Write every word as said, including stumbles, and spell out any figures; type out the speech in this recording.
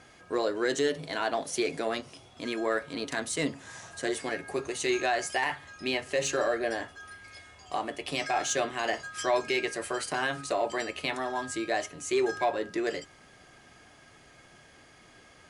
really rigid, and I don't see it going anywhere anytime soon. So I just wanted to quickly show you guys that. Me and Fisher are going to, um, at the camp out, show them how to frog gig. It's our first time, so I'll bring the camera along so you guys can see. We'll probably do it at